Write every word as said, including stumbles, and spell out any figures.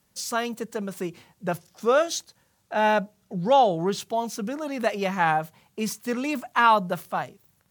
saying to Timothy, the first uh, role, responsibility that you have is to live out the faith.